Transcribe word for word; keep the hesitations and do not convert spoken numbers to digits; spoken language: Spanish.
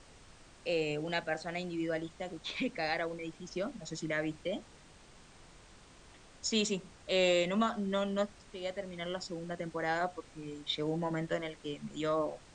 eh, una persona individualista que quiere cagar a un edificio, no sé si la viste. Sí, sí. Eh, no, ma- no, no llegué a terminar la segunda temporada porque llegó un momento en el que me dio